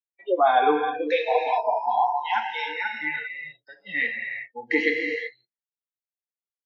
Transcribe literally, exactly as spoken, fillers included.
cho bà luôn, ok bỏ bỏ bỏ bỏ nháp nghe nháp nghe tính nha, ok.